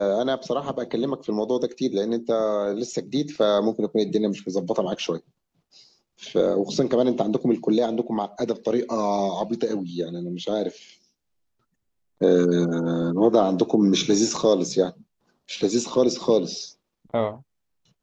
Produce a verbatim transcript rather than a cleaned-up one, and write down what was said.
انا بصراحه بكلمك في الموضوع ده كتير لان انت لسه جديد، فممكن يكون الدنيا مش مظبطه معاك شويه. ف- وخصوصا كمان انت عندكم الكليه عندكم معقده بطريقه عبيطه قوي، يعني انا مش عارف. آه، الوضع عندكم مش لذيذ خالص، يعني مش لذيذ خالص خالص. اه